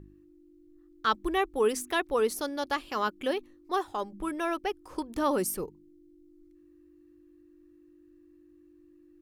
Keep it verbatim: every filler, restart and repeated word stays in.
আপোনাৰ পৰিষ্কাৰ পৰিচ্ছন্নতা সেৱাক লৈ মই সম্পূৰ্ণৰূপে ক্ষুব্ধ হৈছোঁ।